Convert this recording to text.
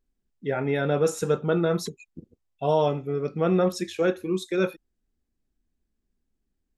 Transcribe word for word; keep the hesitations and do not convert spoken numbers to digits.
يعني انا بس بتمنى امسك. اه بتمنى امسك شويه فلوس كده في.